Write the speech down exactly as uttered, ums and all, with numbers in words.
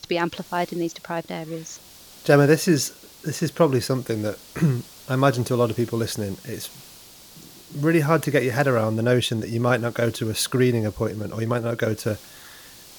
to be amplified in these deprived areas. Gemma, this is this is probably something that I imagine to a lot of people listening, it's really hard to get your head around the notion that you might not go to a screening appointment, or you might not go to